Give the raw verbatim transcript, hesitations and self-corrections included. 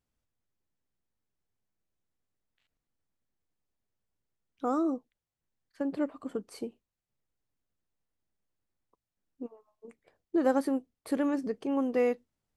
아, 센트럴파크 좋지. 음. 근데 내가 지금 들으면서 느낀 건데